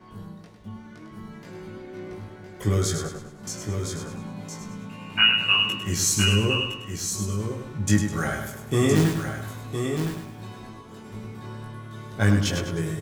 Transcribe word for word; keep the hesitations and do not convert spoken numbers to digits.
Close your eyes, close your eyes. A slow, a slow, deep breath in, breath in, and gently